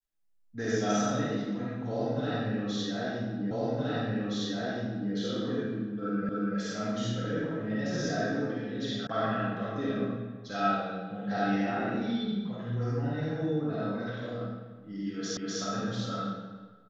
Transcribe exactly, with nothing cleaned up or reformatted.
desgastan el equipo en contra, en velocidad y en contra, en velocidad y, y eso es lo que lo, lo demuestra muy superior, porque no hay necesidad de por qué lesionar para ganar un partido, ¿no? O sea, con calidad y con el buen manejo la logra toda y, y lo, lo están demostrando.